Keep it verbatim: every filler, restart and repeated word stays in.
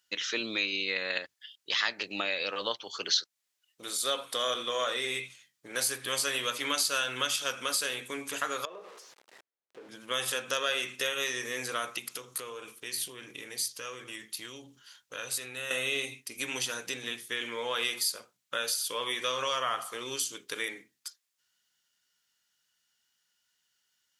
الفيلم يحقق ما ايراداته وخلصت. بالظبط اه اللي هو ايه الناس اللي مثلا يبقى في مثلا مشهد مثلا يكون في حاجه غلط، المشهد ده بقى يتاخد ينزل على التيك توك والفيس والانستا واليوتيوب بحيث انها ايه تجيب مشاهدين للفيلم وهو يكسب، بس هو بيدور على الفلوس والترند.